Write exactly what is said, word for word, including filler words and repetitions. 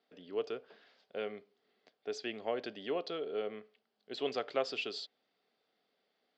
die Jurte. Ähm, deswegen heute die Jurte. Ähm, ist unser klassisches